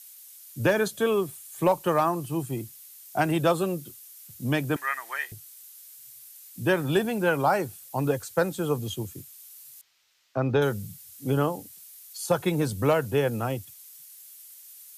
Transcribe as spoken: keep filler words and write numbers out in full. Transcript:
There is still flocked around Sufi and he doesn't make them run away. They're living their life on the expenses of the Sufi. And they're, you know, sucking his blood day and night.